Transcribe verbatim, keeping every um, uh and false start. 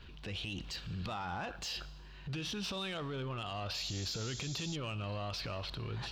the heat. But this is something I really want to ask you, so we continue on, I'll ask afterwards.